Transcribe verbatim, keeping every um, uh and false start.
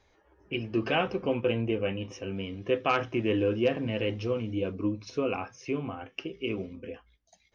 Il ducato comprendeva inizialmente parti delle odierne regioni di Abruzzo, Lazio, Marche e Umbria.